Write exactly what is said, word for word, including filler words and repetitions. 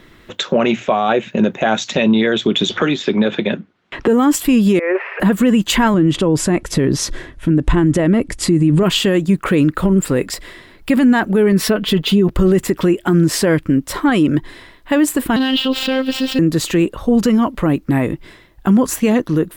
twenty-five in the past ten years, which is pretty significant. The last few years have really challenged all sectors, from the pandemic to the Russia-Ukraine conflict. Given that we're in such a geopolitically uncertain time, how is the financial services industry holding up right now? And what's the outlook